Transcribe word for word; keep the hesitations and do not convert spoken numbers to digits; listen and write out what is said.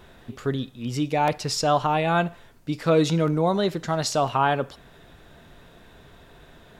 pretty easy guy to sell high on, because, you know, normally if you're trying to sell high on a